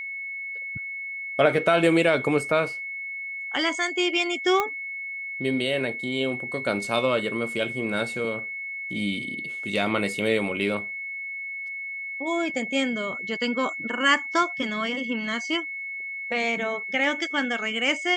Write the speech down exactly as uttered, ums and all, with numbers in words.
Hola, ¿qué tal, Dios? Mira, ¿cómo estás? Hola Santi, ¿bien y tú? Bien, bien, aquí un poco cansado. Ayer me fui al gimnasio y pues ya amanecí medio molido. Uy, te entiendo. Yo tengo rato que no voy al gimnasio, pero creo que cuando regrese